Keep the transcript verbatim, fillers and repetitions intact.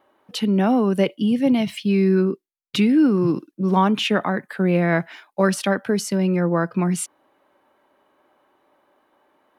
to know that even if you do launch your art career or start pursuing your work more